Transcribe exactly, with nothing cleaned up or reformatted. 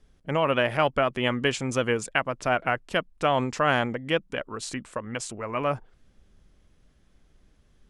In order to help out the ambitions of his appetite, I kept on trying to get that receipt from Miss Willella.